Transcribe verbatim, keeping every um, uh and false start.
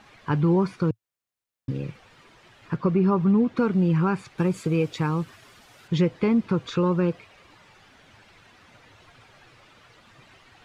a dôstojne. Ako by ho vnútorný hlas presviečal, že tento človek